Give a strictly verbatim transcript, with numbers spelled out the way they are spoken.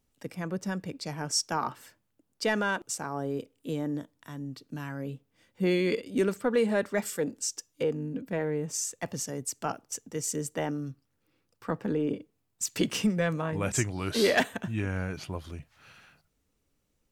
the Campbeltown Picture House staff, Gemma, Sally, Ian and Mary, who you'll have probably heard referenced in various episodes, but this is them properly speaking their minds. Letting loose. Yeah. Yeah, it's lovely.